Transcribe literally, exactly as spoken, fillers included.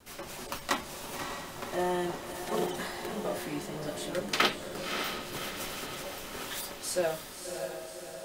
Um, I've got a few things actually. So.